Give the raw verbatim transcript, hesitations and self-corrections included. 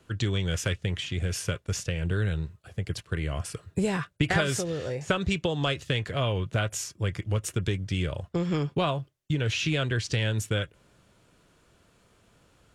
for doing this. I think she has set the standard, and I think it's pretty awesome. Yeah, because absolutely. Some people might think, oh, that's like, what's the big deal? Mm-hmm. Well, you know, she understands that